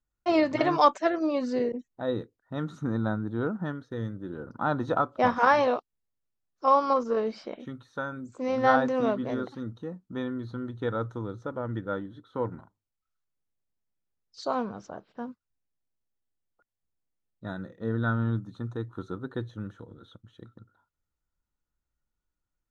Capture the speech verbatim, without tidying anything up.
Hayır derim, Hem atarım yüzüğü. hayır, hem sinirlendiriyorum hem sevindiriyorum. Ayrıca Ya atmazsın. hayır, olmaz öyle şey. Çünkü sen gayet iyi Sinirlendirme beni. biliyorsun ki benim yüzüm bir kere atılırsa ben bir daha yüzük sormam. Sorma zaten. Yani evlenmemiz için tek fırsatı kaçırmış oluyorsun bu şekilde.